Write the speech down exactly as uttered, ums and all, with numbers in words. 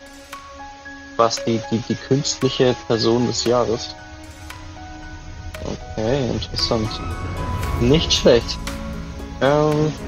Was, die, die, die künstliche Person des Jahres? Okay, interessant. Nicht schlecht. Ähm...